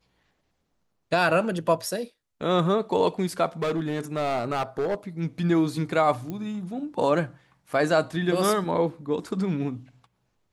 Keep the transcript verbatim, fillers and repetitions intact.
Caramba, de pop cem? Aham, coloca um escape barulhento na, na pop, um pneuzinho cravudo e vambora. Faz a trilha Nossa, normal, igual todo mundo.